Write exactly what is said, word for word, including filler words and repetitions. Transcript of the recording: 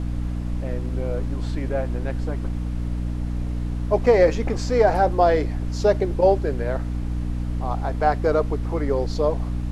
and uh, you'll see that in the next segment. Okay, as you can see, I have my second bolt in there. Uh, I backed that up with putty also.